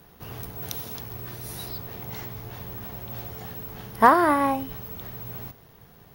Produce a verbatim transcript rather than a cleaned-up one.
Hi.